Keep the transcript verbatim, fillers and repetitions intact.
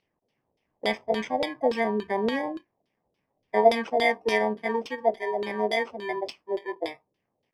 Las conferences d'entenien que de no saber qui eren feliços de fer la menuda i se'n van desfotre tres.